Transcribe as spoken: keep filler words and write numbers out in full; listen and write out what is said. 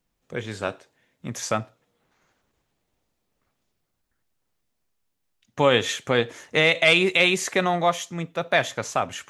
Pois, exato. Interessante. Pois, pois. É, é, é isso que eu não gosto muito da pesca, sabes?